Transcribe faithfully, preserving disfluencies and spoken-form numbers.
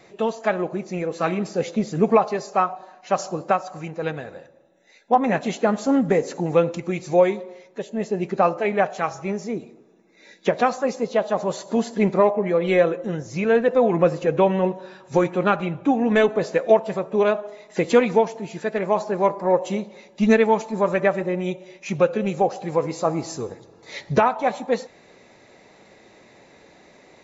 Toți care locuiți în Ierusalim să știți lucrul acesta și ascultați cuvintele mele. Oamenii aceștia nu sunt beți, cum vă închipuiți voi, căci nu este decât al treilea ceas din zi. Și aceasta este ceea ce a fost spus prin prorocul Ioel: în zilele de pe urmă, zice Domnul, voi turna din Duhul meu peste orice făptură, feciorii voștri și fetele voastre vor proroci, tinerii voștri vor vedea vedenii și bătrânii voștri vor visa visuri. Da, chiar și peste